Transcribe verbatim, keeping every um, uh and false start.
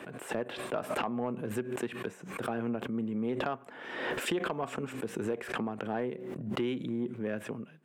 Z, das Tamron siebzig bis dreihundert Millimeter, vier Komma fünf bis sechs Komma drei D I Version